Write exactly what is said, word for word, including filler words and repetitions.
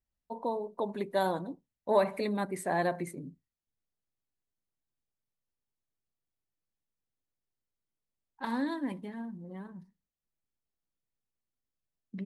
poco complicado, ¿no? O es climatizada la piscina. Ah, ya, ya.